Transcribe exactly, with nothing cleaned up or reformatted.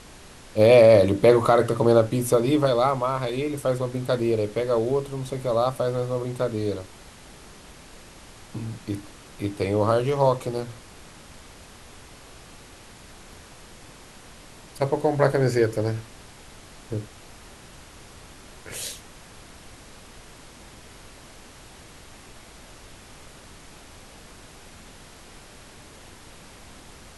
É, é, ele pega o cara que tá comendo a pizza ali, vai lá, amarra ele, faz uma brincadeira. Aí pega outro, não sei o que lá, faz mais uma brincadeira. E, e tem o hard rock, né? Só pra comprar camiseta, né?